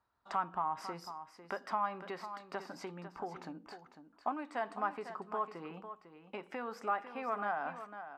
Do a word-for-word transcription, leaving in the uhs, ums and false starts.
Time passes, but time just doesn't seem important. On return to my physical body, it feels like here on earth,